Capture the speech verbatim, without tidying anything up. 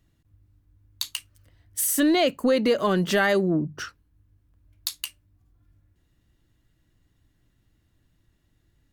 Snake wey dey on dry wood.